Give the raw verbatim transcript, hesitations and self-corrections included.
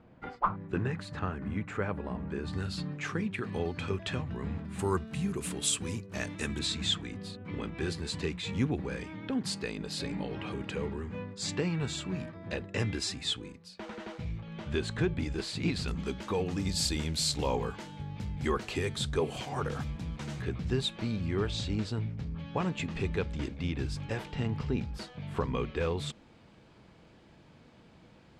The next time you travel on business, trade your old hotel room for a beautiful suite at Embassy Suites. When business takes you away, don't stay in the same old hotel room. Stay in a suite at Embassy Suites. This could be the season the goalies seem slower. Your kicks go harder. Could this be your season? Why don't you pick up the Adidas F ten cleats from Modell's